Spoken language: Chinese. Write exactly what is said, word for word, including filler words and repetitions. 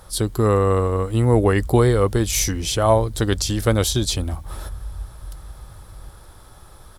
这个因为违规而被取消这个积分的事情啊。